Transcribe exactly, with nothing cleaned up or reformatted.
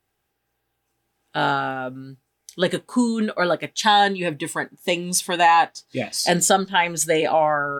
um, like a kun or like a chan, you have different things for that. Yes. And sometimes they are